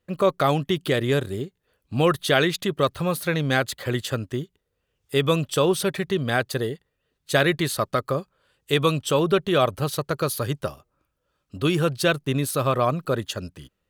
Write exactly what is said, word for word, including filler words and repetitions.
ଙ୍କ କାଉଣ୍ଟି କ୍ୟାରିୟରରେ ମୋଟ ଚାଳିଶଟି ପ୍ରଥମ ଶ୍ରେଣୀ ମ୍ୟାଚ୍ ଖେଳିଛନ୍ତି ଏବଂ ଚଉଷଠିଟି ମ୍ୟାଚ୍‌ରେ ଚାରିଟି ଶତକ ଏବଂ ଚଉଦଟି ଅର୍ଦ୍ଧଶତକ ସହିତ ଦୁଇ ହଜାର ତିନି ଶହ ରନ୍ କରିଛନ୍ତି ।